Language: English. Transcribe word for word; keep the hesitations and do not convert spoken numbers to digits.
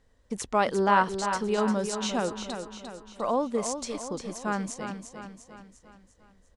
Kidsprite laughed till he almost choked, for all this tickled his fancy.